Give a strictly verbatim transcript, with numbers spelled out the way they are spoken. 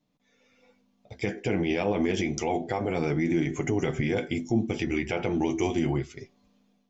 Aquest terminal a més inclou càmera de vídeo i fotografia i compatibilitat amb Bluetooth i Wi-Fi.